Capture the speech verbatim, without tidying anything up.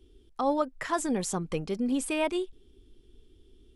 Oh, a cousin or something, didn't he say, Eddie?